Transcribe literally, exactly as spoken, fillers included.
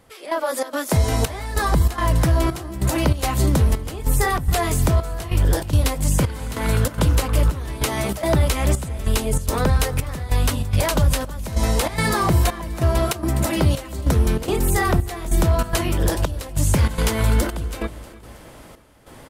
Yeah, but but when off I go, pretty afternoon, it's a fast forward. Looking at the sky, looking back at my life, and I gotta say it's one of a kind. Yeah, but but when off I go, pretty afternoon, it's a fast forward. Looking at the sky, looking